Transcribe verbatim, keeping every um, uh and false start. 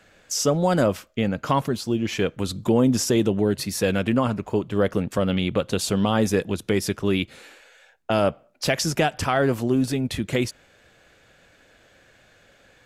someone of in a conference leadership was going to say the words he said, and I do not have the quote directly in front of me, but to surmise it was basically, uh, Texas got tired of losing to K